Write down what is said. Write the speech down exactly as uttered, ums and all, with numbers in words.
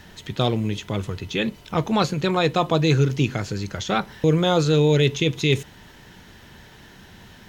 Spitalul Municipal Forticeni. Acum suntem la etapa de hârtii, ca să zic așa. Urmează o recepție